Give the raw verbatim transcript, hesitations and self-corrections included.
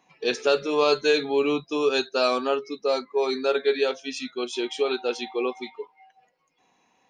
Estatu batek burutu eta onartutako indarkeria fisiko, sexual eta psikologiko.